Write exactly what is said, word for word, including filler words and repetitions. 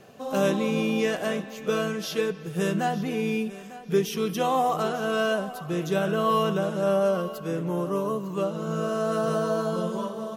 علی اکبر شبه نبی، به شجاعت، به جلالت، به مروت.